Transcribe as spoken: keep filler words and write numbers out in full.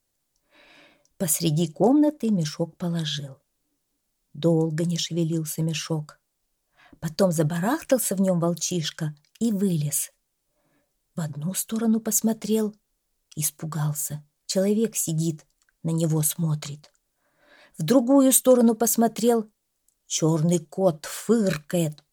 Посреди комнаты мешок положил. Долго не шевелился мешок. Потом забарахтался в нем волчишка и вылез. В одну сторону посмотрел, испугался. Человек сидит, на него смотрит. В другую сторону посмотрел. Черный кот фыркает,